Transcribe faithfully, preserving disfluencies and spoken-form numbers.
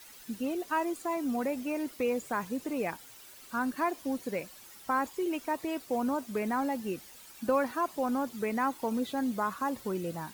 ᱜᱮᱞ ᱟᱨᱮᱥᱟᱭ ᱢᱚᱲᱮ ᱜᱮᱞ ᱯᱮ ᱥᱟᱹᱦᱤᱛ ᱨᱮᱭᱟᱜ ᱟᱜᱷᱟᱲᱼᱯᱩᱥ ᱨᱮ ᱯᱟᱹᱨᱥᱤ ᱞᱮᱠᱟᱛᱮ ᱯᱚᱱᱚᱛ ᱵᱮᱱᱟᱣ ᱞᱟᱹᱜᱤᱫ ᱫᱚᱲᱦᱟ ᱯᱚᱱᱚᱛ ᱵᱮᱱᱟᱣ ᱠᱚᱢᱤᱥᱚᱱ ᱵᱟᱦᱟᱞ ᱦᱩᱭ ᱞᱮᱱᱟ ᱾